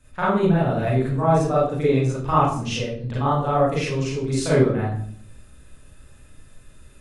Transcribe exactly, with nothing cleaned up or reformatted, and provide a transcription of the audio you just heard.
How many men are there who can rise above the feelings of partisanship and demand our officials shall be sober men?